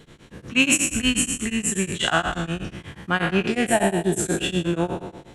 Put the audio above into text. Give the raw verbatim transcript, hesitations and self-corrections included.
please, please, please reach out to me. My details are in the description below.